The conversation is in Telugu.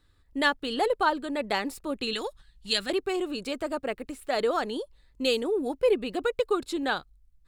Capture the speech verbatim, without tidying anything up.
నా పిల్లలు పాల్గొన్న డాన్స్ పోటీలో ఎవరి పేరు విజేతగా ప్రకటిస్తారో అని నేను ఊపిరి బిగపట్టి కూర్చున్నా.